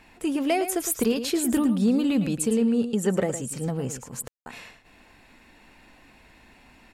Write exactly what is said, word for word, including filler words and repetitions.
являются встречи с другими любителями изобразительного искусства.